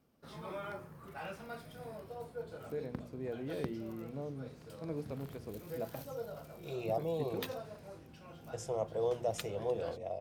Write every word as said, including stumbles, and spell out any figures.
hacer en su día a día y no, no me gusta mucho eso de la paz. Y a mí es una pregunta así muy obvia.